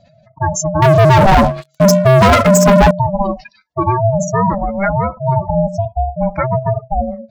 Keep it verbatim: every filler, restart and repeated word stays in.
Qualsevol jugador disposarà de cinquanta minuts per a una sola guanyada i al principi de cada partida.